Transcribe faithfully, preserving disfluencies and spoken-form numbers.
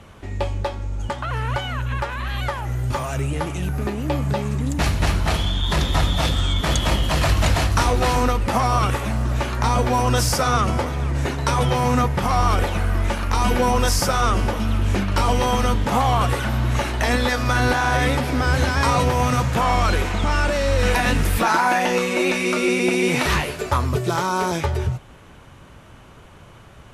Party in Ipanema, baby. I wanna party, I want a samba. I wanna party, I want a samba. I wanna party and live my life, my life. I wanna party, party and fly. I'ma fly.